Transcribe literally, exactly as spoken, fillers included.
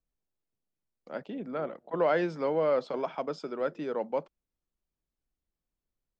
اكيد، لا لا، كله عايز اللي هو يصلحها بس دلوقتي يربطها.